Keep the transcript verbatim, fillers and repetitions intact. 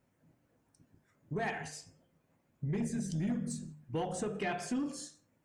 Where's Missus Luke's box of capsules?